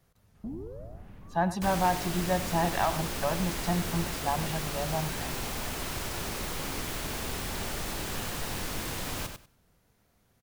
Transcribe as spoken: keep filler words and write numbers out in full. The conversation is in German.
Sansibar war zu dieser Zeit auch ein bedeutendes Zentrum islamischer Gelehrsamkeit.